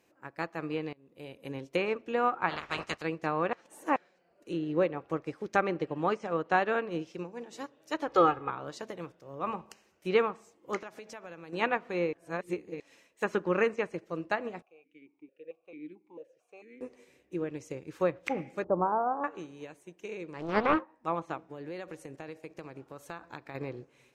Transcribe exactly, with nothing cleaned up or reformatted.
acá también en, en el templo, a las veinte, treinta horas. Y bueno, porque justamente como hoy se agotaron y dijimos, bueno, ya, ya está todo armado, ya tenemos todo, vamos, tiremos otra fecha para mañana. Fue, ¿sabes? Esas ocurrencias espontáneas que, que, que en este grupo suceden. Y bueno, y, se, y fue, pum, fue tomada. Y así que mañana vamos a volver a presentar Efecto Mariposa acá en el,